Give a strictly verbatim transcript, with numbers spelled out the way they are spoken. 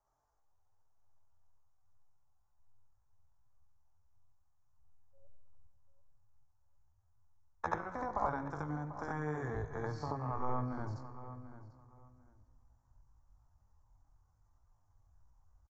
Creo que aparentemente eso no lo han